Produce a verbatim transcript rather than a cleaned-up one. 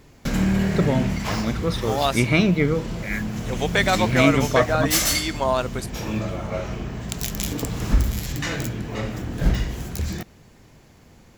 Muito bom, é muito gostoso. Nossa. E rende, viu? Eu vou pegar qualquer hora, eu vou pegar aí e ir uma hora pra explorar.